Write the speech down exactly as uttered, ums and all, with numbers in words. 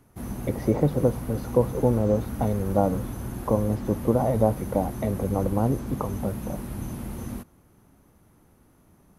Exige suelos frescos húmedos a inundados, con estructura edáfica entre normal y compacta.